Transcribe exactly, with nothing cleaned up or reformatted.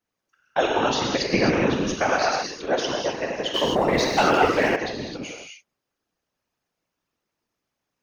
Algunos investigadores buscan las estructuras subyacentes comunes a los diferentes mitos.